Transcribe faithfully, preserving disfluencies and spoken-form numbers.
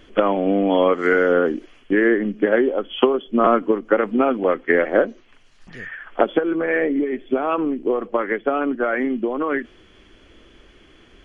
हूँ और ये इंतहाई अफसोसनाक और कर्बनाक वाकया है। असल में ये इस्लाम और पाकिस्तान का आइन दोनों